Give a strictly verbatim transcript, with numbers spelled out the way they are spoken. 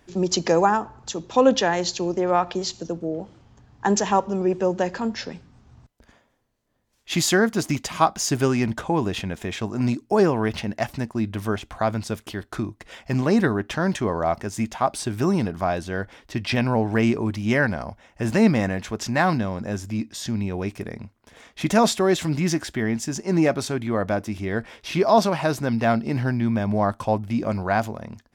for me to go out, to apologise to all the Iraqis for the war, and to help them rebuild their country. She served as the top civilian coalition official in the oil-rich and ethnically diverse province of Kirkuk, and later returned to Iraq as the top civilian advisor to General Ray Odierno, as they managed what's now known as the Sunni Awakening. She tells stories from these experiences in the episode you are about to hear. She also has them down in her new memoir called The Unraveling.